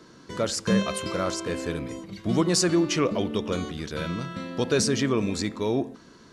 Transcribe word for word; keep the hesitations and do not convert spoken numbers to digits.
Pekařské a cukrářské firmy. Původně se vyučil autoklempířem, poté se živil muzikou